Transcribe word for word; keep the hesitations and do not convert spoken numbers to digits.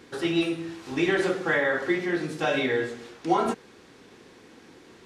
Singing, leaders of prayer, preachers and studiers. Once